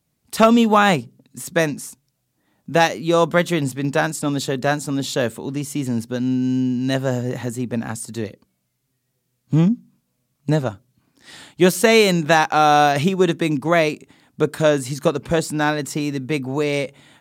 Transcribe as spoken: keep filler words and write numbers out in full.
Tell me why, Spence, that your brethren's been dancing on the show, dancing on the show for all these seasons, but never has he been asked to do it. Hmm? Never. You're saying that uh, he would have been great because he's got the personality, the big wit,